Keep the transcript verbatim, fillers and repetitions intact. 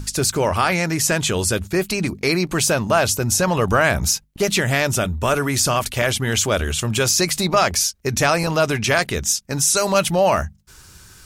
to score high-end essentials at fifty to eighty percent less than similar brands. Get your hands on buttery soft cashmere sweaters from just sixty bucks, Italian leather jackets, and so much more.